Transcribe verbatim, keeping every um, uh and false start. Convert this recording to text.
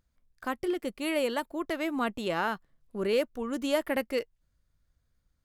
கட்டிலுக்கு கீழ எல்லாம் கூட்டவே மாட்டியா, ஒரே புழுதியா கிடக்கு.